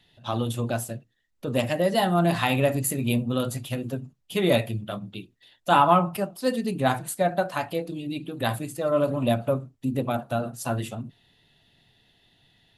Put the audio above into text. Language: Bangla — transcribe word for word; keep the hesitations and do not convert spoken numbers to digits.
ভালো ঝোঁক আছে। তো দেখা যায় যে আমি অনেক হাই গ্রাফিক্সের গেম গুলো হচ্ছে খেলতে খেলি আর কি মোটামুটি। তো আমার ক্ষেত্রে যদি গ্রাফিক্স কার্ডটা থাকে, তুমি যদি একটু গ্রাফিক্স কোনো ল্যাপটপ দিতে পারতা সাজেশন।